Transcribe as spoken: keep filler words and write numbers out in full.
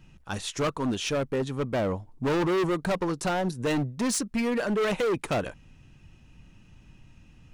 I struck on the sharp edge of a barrel, rolled over a couple of times, then disappeared under a hay cutter.